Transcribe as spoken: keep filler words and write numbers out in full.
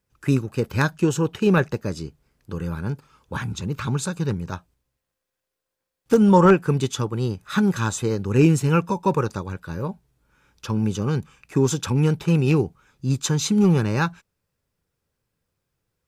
귀국해 대학 교수로 퇴임할 때까지 노래와는 완전히 담을 쌓게 됩니다. 뜬모를 금지 처분이 한 가수의 노래 인생을 꺾어버렸다고 할까요? 정미조는 교수 정년 퇴임 이후 이천십육 년에야